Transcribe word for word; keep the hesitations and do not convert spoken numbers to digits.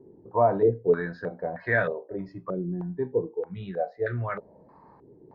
Los vales pueden ser canjeados principalmente por comidas y almuerzos